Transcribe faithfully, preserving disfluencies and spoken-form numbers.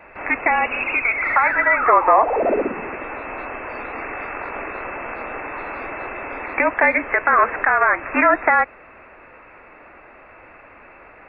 空車 ディーシー です。ごナインどうぞ。了解です。ジャパンオスカーワン、キロチャージ。